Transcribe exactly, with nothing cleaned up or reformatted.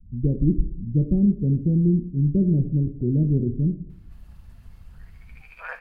Vidyapeeth Japan concerning international collaboration